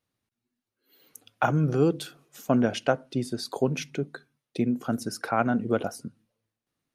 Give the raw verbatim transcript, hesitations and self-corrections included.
Am wird von der Stadt dieses Grundstück den Franziskanern überlassen.